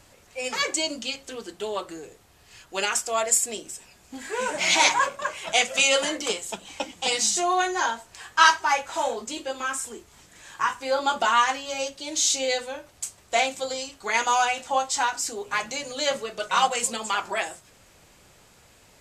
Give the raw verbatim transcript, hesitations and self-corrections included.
And I didn't get through the door good when I started sneezing, happy, and feeling dizzy. And sure enough, I fight cold deep in my sleep. I feel my body ache and shiver. Thankfully, Grandma ain't pork chops, who I didn't live with, but always know my breath.